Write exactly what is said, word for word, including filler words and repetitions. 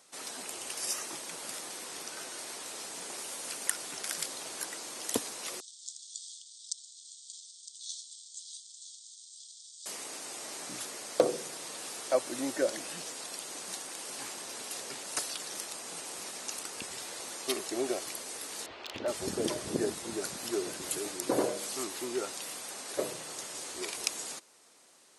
Help with your gun. Ừ, chín rồi. Đã cũng cần giờ giờ giờ giờ ừ chín rồi.